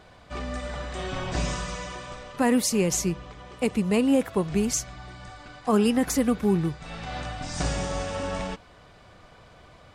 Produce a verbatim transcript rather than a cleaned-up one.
Παρουσίαση. Επιμέλεια εκπομπής Ολίνα Ξενοπούλου.